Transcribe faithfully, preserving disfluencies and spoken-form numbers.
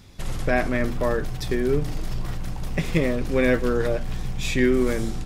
Batman Part two, and whenever uh, Shu and